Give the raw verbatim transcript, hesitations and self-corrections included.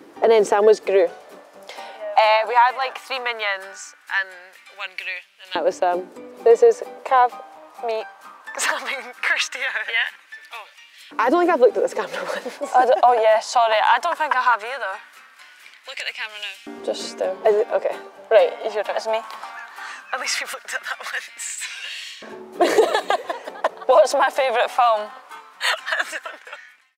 And then Sam was Gru. Uh, we had like three minions and one Gru, and that was Sam. This is Cav, me, Sam and Kirsty. Yeah. Oh. I don't think I've looked at this camera once. I oh yeah, sorry. I don't think I have either. Look at the camera now. Just, uh, is it, okay. Right, it's your turn. It's me. At least we've looked at that once. What's my favourite film? I don't know.